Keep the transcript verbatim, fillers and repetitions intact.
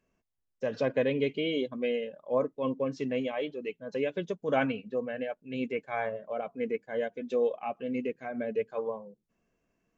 चर्चा करेंगे कि हमें और कौन कौन सी नई आई जो देखना चाहिए, या फिर जो पुरानी जो मैंने अप नहीं देखा है और आपने देखा है, या फिर जो आपने नहीं देखा है मैं देखा हुआ हूँ।